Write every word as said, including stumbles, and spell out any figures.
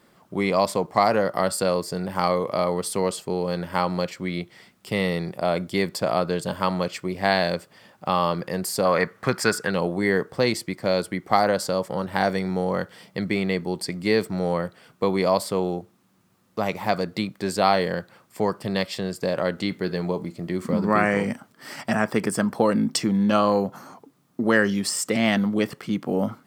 we also pride our, ourselves in how uh, resourceful and how much we can uh, give to others and how much we have. Um, and so it puts us in a weird place because we pride ourselves on having more and being able to give more, but we also like have a deep desire for connections that are deeper than what we can do for other right. people. Right. And I think it's important to know where you stand with people